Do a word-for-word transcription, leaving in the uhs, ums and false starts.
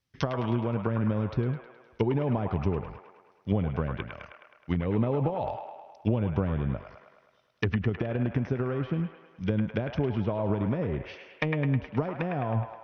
probably wanted Brandon Miller too, but we know Michael Jordan wanted Brandon Miller. We know LaMelo Ball wanted Brandon Miller. If you took that into consideration, then that choice was already made. And right now,